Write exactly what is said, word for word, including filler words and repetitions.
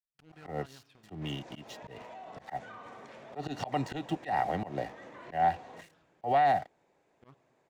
hurts to me each day นะครับก็คือเขาบันทึกทุกอย่างไว้หมดเลยนะเพราะว่า